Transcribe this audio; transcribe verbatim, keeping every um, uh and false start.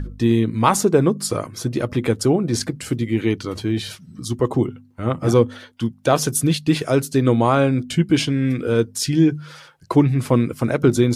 die Masse der Nutzer sind die Applikationen, die es gibt für die Geräte, natürlich super cool. Ja? Also du darfst jetzt nicht dich als den normalen, typischen äh, Zielkunden von von Apple sehen.